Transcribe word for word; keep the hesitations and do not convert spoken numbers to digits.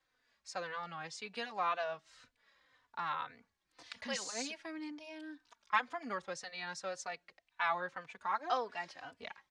Southern Illinois. So you get a lot of... Um, Wait, where are you from in Indiana? I'm from Northwest Indiana, so it's like an hour from Chicago. Oh, gotcha. Okay. Yeah.